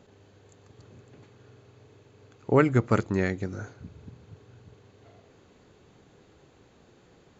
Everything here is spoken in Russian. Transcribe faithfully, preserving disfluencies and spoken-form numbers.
ольга портнягина